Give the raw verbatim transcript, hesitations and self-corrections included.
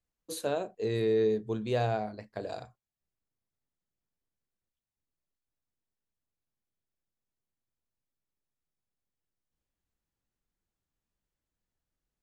cosa, eh, volví a la escalada.